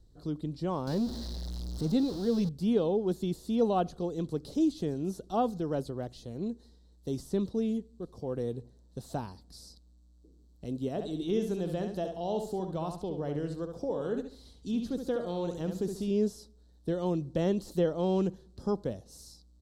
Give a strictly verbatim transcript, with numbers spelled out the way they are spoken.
Luke and John, they didn't really deal with the theological implications of the resurrection. They simply recorded the facts. And yet, it is an event that all four gospel writers record, each with their own emphases, their own bent, their own purpose.